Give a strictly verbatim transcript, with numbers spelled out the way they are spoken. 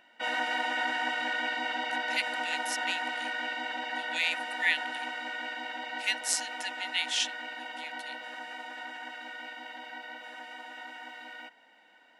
pick bites meanly, the wave grandly, hints and divination of beauty.